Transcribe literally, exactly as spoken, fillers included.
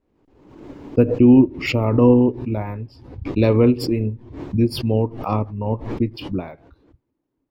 The two Shadowlands levels in this mode are not pitch black.